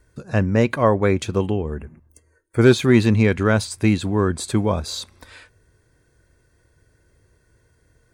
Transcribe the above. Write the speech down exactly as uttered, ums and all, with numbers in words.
and make our way to the Lord. For this reason he addressed these words to us.